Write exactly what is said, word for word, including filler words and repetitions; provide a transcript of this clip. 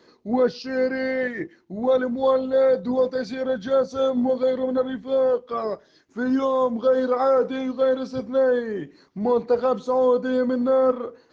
والشري والمولد وتيسير الجسم وغيره من الرفاق في يوم غير عادي غير استثنائي. منتخب سعودي من نار